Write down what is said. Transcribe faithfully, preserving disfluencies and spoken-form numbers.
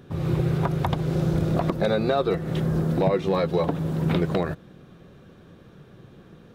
And another large live well in the corner.